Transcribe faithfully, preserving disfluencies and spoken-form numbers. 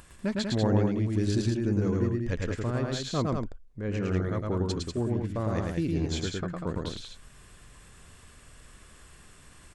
Next morning we visited the noted petrified stump, measuring upwards of forty-five feet in circumference.